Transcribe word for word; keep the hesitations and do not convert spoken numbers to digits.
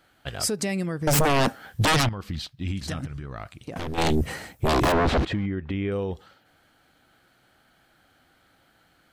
So Daniel Murphy's not. Daniel Murphy's he's done. Not going to be a Rocky. Yeah. I mean, he was a two-year deal.